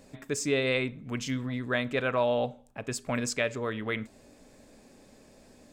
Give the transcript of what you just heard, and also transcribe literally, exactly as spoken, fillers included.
the C A A? Would you re-rank it at all at this point of the schedule? Or are you waiting?